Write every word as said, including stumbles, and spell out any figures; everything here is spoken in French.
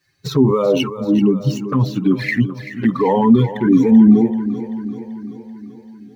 sauvages ont une distance de fuite plus grande que les animaux.